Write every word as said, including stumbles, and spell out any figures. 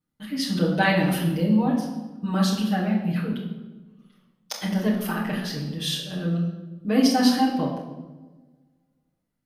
Gisteren dat bijna een vriendin wordt, maar ze doet haar werk niet goed. En dat heb ik vaker gezien, dus, ehm, wees daar scherp op.